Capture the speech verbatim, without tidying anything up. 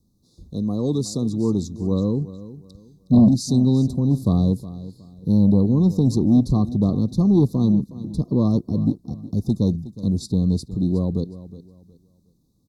And my oldest son's word is grow. And he's single and twenty-five. And uh, one of the things that we talked about, now tell me if I'm, t- well, I, I, I think I understand this pretty well, but